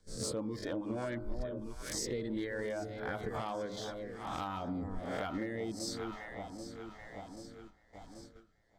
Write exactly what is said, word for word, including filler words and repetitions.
So moved to Illinois, stayed in the area after college, um, got married.